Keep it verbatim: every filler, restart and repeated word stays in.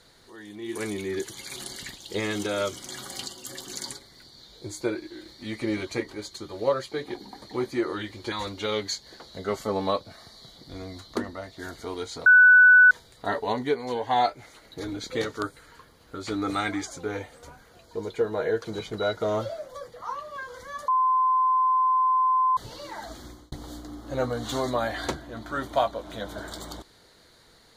where you need it. When you need it. And uh, instead, of, you can either take this to the water spigot with you, or you can take gallon jugs and go fill them up, and then bring them back here and fill this up. All right, well, I'm getting a little hot in this camper. It was in the nineties today. So I'm gonna turn my air conditioning back on. And I'm gonna enjoy my improved pop-up camper.